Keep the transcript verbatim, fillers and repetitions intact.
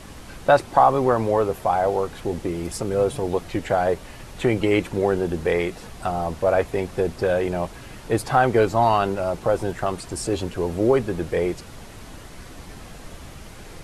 That's probably where more of the fireworks will be. Some of the others will look to try to engage more in the debate. Uh, but I think that, uh, you know, as time goes on, uh, President Trump's decision to avoid the debate